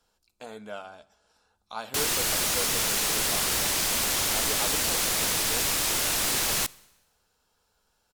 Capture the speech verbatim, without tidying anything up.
And uh, I heard like